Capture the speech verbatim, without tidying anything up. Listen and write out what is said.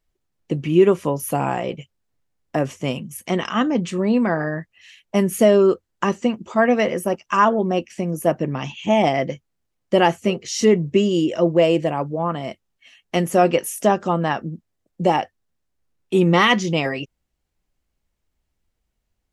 the beautiful side of things. And I'm a dreamer. And so I think part of it is like, I will make things up in my head that I think should be a way that I want it. And so I get stuck on that, that imaginary.